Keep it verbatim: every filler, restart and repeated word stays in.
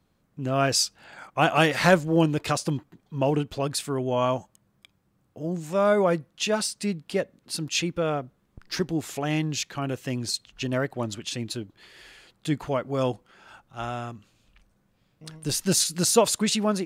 Nice. I, I have worn the custom molded plugs for a while, although I just did get some cheaper triple flange kind of things, generic ones, which seem to do quite well. Um, the, the, the soft squishy ones,